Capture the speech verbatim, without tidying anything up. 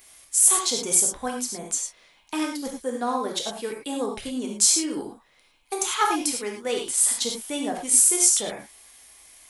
Such a disappointment, and with the knowledge of your ill opinion too, and having to relate such a thing of his sister.